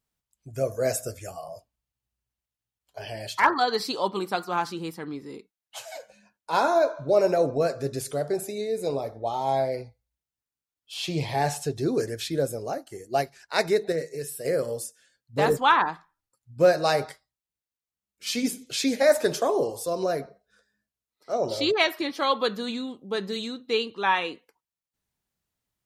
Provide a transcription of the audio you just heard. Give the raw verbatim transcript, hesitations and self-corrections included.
The rest of y'all. A hashtag. I love that she openly talks about how she hates her music. I want to know what the discrepancy is and like why she has to do it if she doesn't like it. Like, I get that it sells. But That's it, why. But like, she's she has control. So I'm like, I don't know. She has control, but do you? But do you think like